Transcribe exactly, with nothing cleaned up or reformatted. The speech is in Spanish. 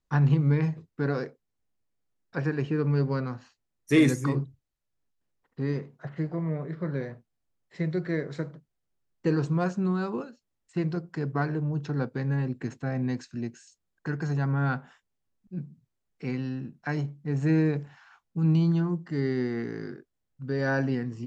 Anime, pero has elegido muy buenos. El Sí, de sí. Code. Sí, así como, híjole, siento que, o sea, de los más nuevos, siento que vale mucho la pena el que está en Netflix. Creo que se llama mm, el, ay, es de un niño que ve aliens